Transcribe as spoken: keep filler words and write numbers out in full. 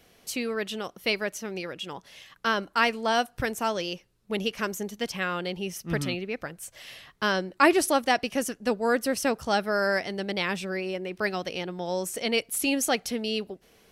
two original favorites from the original. Um, I love Prince Ali when he comes into the town and he's pretending mm-hmm. to be a prince. Um, I just love that because the words are so clever and the menagerie and they bring all the animals. And it seems like to me